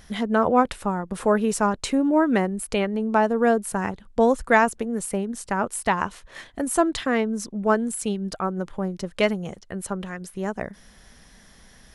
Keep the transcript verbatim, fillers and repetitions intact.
had not walked far before he saw two more men standing by the roadside, both grasping the same stout staff, and sometimes one seemed on the point of getting it, and sometimes the other.